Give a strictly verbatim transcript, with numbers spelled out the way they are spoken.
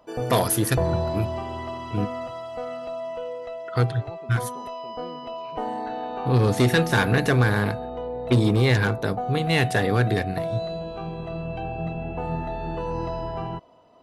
ต่อซีซั่นสามอืมเขาจะผมก็ตกผมก็ยังสงสัยเออซีซั่นสามน่าจะมาปีนี้ครับแต่ไม่แน่ใจว่าเดือนไหน